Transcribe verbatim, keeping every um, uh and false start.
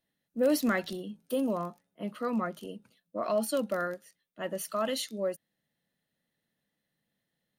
Rosemarkie, Dingwall and Cromarty were also burghs by the Scottish Wars.